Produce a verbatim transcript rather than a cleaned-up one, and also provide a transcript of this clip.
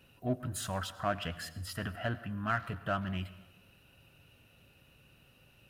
open source projects instead of helping market dominate